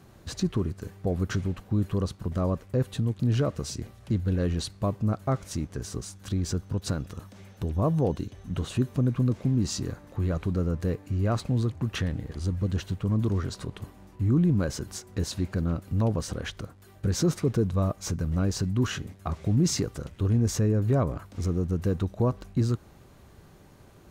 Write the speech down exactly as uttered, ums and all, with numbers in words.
с титулите, повечето от които разпродават евтино книжата си и бележи спад на акциите с трийсет процента. Това води до свикването на комисия, която да даде ясно заключение за бъдещето на дружеството. Юли месец е свикана нова среща. Присъстват едва седемнайсет души, а комисията дори не се явява, за да даде доклад и за